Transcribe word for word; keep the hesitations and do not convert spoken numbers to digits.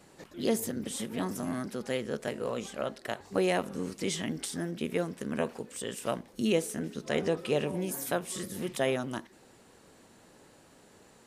Jestem przywiązana tutaj do tego ośrodka, bo ja w dwa tysiące dziewiątym roku przyszłam i jestem tutaj do kierownictwa przyzwyczajona.